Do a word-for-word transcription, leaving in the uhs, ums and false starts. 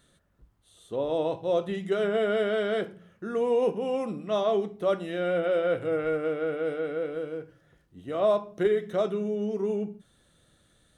Sadiget lunautanie, ja pecaduru